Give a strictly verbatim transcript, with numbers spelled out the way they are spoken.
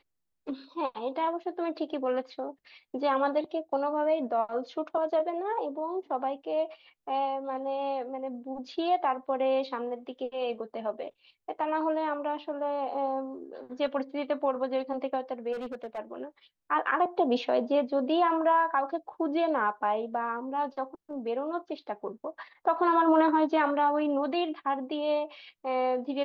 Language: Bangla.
হ্যাঁ, এটা অবশ্য তুমি ঠিকই বলেছো যে আমাদেরকে কোনোভাবেই দল ছুট হওয়া যাবে না, এবং সবাইকে আহ, মানে মানে বুঝিয়ে তারপরে সামনের দিকে এগোতে হবে। তা না হলে আমরা আসলে আম, যে পরিস্থিতিতে পড়বো যে ওইখান থেকে হয়তো আর বেরই হতে পারবো না। আর আরেকটা বিষয় যে যদি আমরা কাউকে খুঁজে না পাই বা আমরা যখন বেরোনোর চেষ্টা করব, তখন আমার মনে হয় যে আমরা ওই নদীর ধার দিয়ে আহ ধীরে